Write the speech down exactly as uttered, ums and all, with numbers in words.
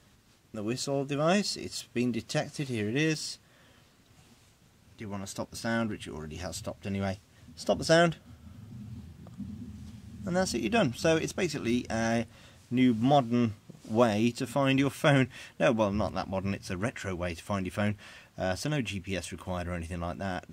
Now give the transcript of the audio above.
the whistle device. It's been detected. Here it is. Do you want to stop the sound, which it already has stopped anyway? Stop the sound, and that's it, you're done. So it's basically a new modern way to find your phone. No, well, not that modern, it's a retro way to find your phone. Uh, so no G P S required or anything like that.